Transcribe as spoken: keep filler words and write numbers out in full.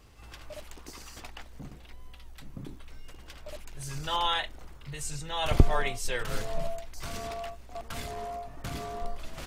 This is not... This is not a party server.